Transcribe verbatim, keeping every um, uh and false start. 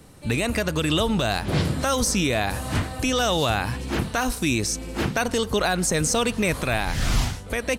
dengan kategori lomba, tausiah, tilawah, tahfiz, tartil Quran sensorik netra. P T